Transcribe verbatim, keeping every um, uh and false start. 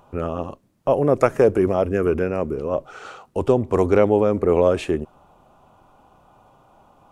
a ona také primárně vedena byla o tom programovém prohlášení.